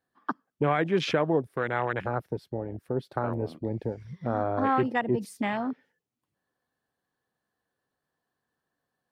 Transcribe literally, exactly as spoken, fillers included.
No, I just shoveled for an hour and a half this morning. First time oh. this winter. Uh, oh, it, you got a big snow?